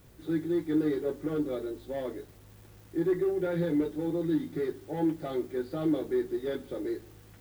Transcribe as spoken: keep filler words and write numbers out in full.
Tryck icke ned och plundra den svage. I det goda hemmet råder likhet, omtanke, samarbete, hjälpsamhet.